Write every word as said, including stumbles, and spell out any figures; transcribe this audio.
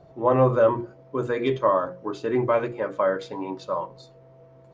One of them, with a guitar, were sitting by the campfire singing songs.